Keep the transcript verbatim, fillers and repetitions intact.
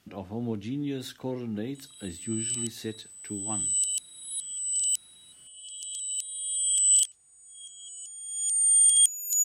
of homogeneous coordinates is usually set to one.